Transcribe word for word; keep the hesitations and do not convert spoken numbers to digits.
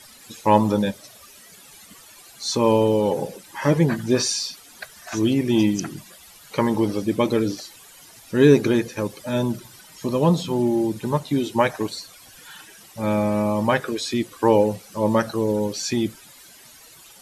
from the net. So having this really coming with the debugger is really great help. And for the ones who do not use Micro uh, Micro C Pro or Micro C